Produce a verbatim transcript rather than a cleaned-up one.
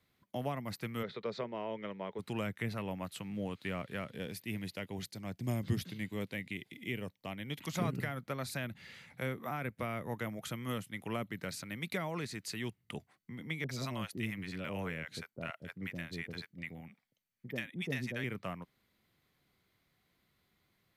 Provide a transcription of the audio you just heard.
on varmasti myös tota samaa ongelmaa, kun tulee kesälomat sun muut ja, ja, ja sit ihmiset aika usein sanoo, että mä en pysty niin kuin jotenkin irrottaa. Niin nyt kun sä oot käynyt tällaiseen ääripääkokemuksen myös niin kuin läpi tässä, niin mikä oli sit se juttu? Minkä sä sanoisit ihmisille ohjeeksi, että, että, että miten siitä sitten niin kuin, miten, miten siitä irtaannut?